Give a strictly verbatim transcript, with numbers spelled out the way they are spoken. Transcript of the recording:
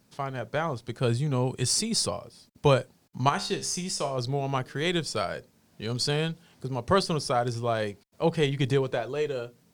find that balance because, you know, it's seesaws. But my shit seesaws more on my creative side. You know what I'm saying? Because my personal side is like, okay, you could deal with that later.